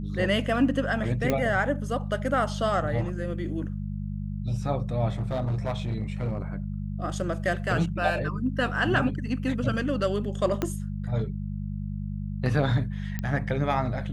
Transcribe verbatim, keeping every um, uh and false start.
لان هي بالظبط. كمان بتبقى طب انت محتاجة، بقى. عارف، ظابطة كده على الشعرة يعني اه زي ما بيقولوا. بالظبط، اه عشان فعلا ما تطلعش مش حلو ولا حاجه. اه عشان ما طب تكلكعش، انت بقى فلو ايه انت مقلق ممكن بتعملي؟ تجيب كيس بشاميل ودوبه وخلاص. ايوه. احنا اتكلمنا بقى عن الاكل